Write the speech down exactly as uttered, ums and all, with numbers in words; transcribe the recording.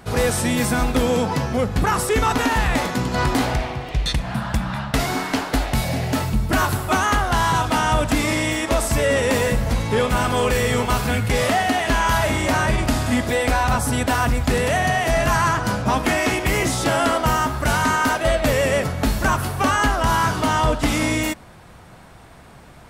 Precisando, pra cima bem! Pra falar mal de você, eu namorei uma tranqueira, ai, ai, que pegava a cidade inteira. Alguém me chama pra beber, pra falar mal de...